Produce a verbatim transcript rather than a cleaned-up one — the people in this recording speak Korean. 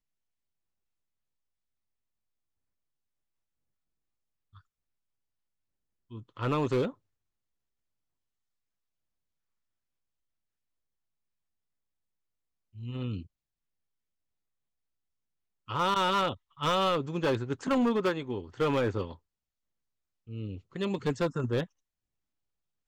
뭐, 아나운서요? 음. 아, 아, 아, 누군지 알겠어. 그 트럭 몰고 다니고, 드라마에서. 음, 그냥 뭐 괜찮던데?